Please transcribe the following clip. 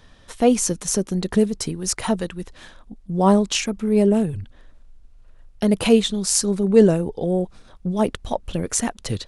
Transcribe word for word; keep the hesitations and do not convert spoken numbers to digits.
The face of the southern declivity was covered with wild shrubbery alone, an occasional silver willow or white poplar excepted.